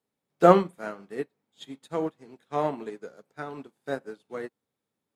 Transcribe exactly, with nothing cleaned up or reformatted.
Dumbfounded, she told him calmly that a pound of feathers weighed